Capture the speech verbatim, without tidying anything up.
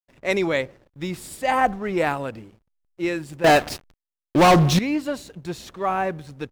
Anyway, the sad reality is that while Jesus describes the